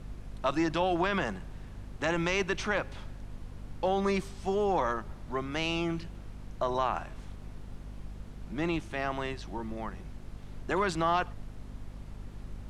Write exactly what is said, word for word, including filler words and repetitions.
Of the adult women that had made the trip, only four remained alive. Many families were mourning. There was not